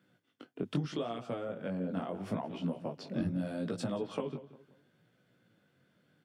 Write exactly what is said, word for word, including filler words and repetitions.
de toeslagen, uh, nou, over van alles en nog wat. En uh, dat zijn altijd grote